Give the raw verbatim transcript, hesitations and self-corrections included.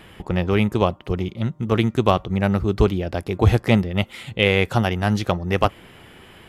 僕ね、ドリンクバーとドリ、んドリンクバーとミラノ風ドリアだけごひゃくえんでね、えー、かなり何時間も粘って、